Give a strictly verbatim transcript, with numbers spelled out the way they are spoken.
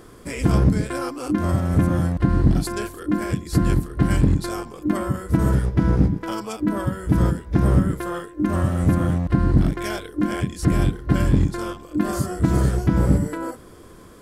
Ain't hoping I'm a pervert. I sniffer panties, sniffer panties, I'm a pervert. I'm a pervert, pervert, pervert. I got her panties, got her panties, I'm a pervert.